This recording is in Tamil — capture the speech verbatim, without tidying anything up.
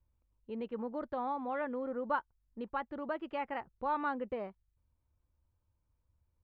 இன்னைக்கு முகூர்த்தம் முழம் நூறு ரூபா. நீ பத்து ரூபாய்க்கு கேக்குற, போமாங்கிட்டு.